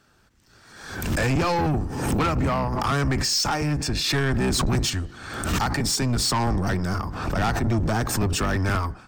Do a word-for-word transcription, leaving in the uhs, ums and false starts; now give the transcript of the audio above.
Hey yo, what up y'all? I am excited to share this with you. I can sing a song right now. Like I can do backflips right now.